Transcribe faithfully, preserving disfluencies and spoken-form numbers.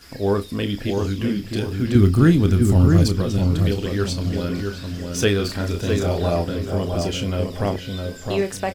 or maybe people or who do people who do agree with the former vice president to be able to hear someone say those kinds of things out loud in a position of. You expect